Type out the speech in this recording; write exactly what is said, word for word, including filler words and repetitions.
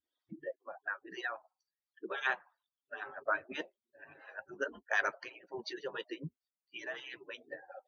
để các bạn làm video. Thứ ba là bài viết hướng dẫn cài đặt kỹ phông chữ cho máy tính. Thì đây mình đã